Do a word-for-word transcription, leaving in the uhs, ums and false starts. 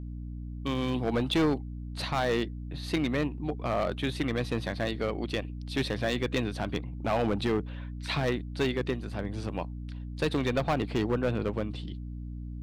嗯，我们就猜心里面呃，就心里面先想象一个物件，就想象一个电子产品，然后我们就猜这一个电子产品是什么。在中间的话，你可以问任何的问题，